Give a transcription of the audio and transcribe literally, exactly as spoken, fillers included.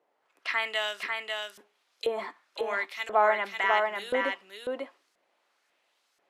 kind of, kind of, yeah, or yeah. kind of, or in a, bad, kind of, bad, mood. bad mood.